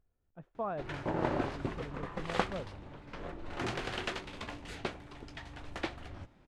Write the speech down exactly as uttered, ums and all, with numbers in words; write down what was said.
I fired him.